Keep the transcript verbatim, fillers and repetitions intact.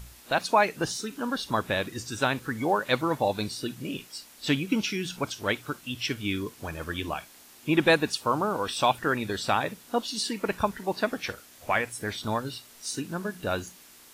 That's why the Sleep Number Smart Bed is designed for your ever-evolving sleep needs, so you can choose what's right for each of you whenever you like. Need a bed that's firmer or softer on either side? Helps you sleep at a comfortable temperature, quiets their snores? Sleep Number does